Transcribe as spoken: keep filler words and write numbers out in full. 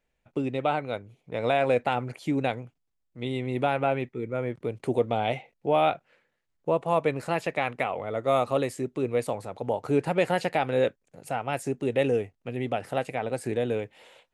ปืนในบ้านก่อนอย่างแรกเลยตามคิวหนังมีมีบ้านบ้านมีปืนบ้านมีปืนถูกกฎหมายเพราะว่าเพราะว่าพ่อเป็นข้าราชการเก่าไงแล้วก็เขาเลยซื้อปืนไว้สองสามกระบอกคือถ้าเป็นข้าราชการมันจะสามารถซื้อปืนได้เลยมันจะมีบัตรข้าราชการแล้วก็ซื้อได้เลย